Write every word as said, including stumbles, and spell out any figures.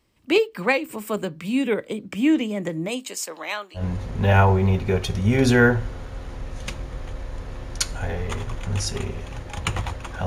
Be grateful for the beauty, beauty and the nature surrounding. And now we need to go to the user. I, let's see.